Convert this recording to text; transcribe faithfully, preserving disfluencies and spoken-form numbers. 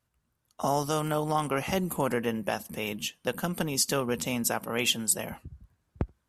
Although no longer headquartered in Bethpage, the company still retains operations there.